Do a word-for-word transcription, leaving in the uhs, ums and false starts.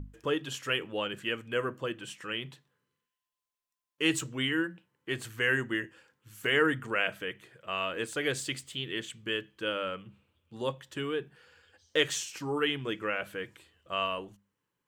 played Distraint one, if you have never played Distraint, it's weird. It's very weird. Very graphic. Uh, it's like a sixteen-ish bit um, look to it. Extremely graphic. Uh,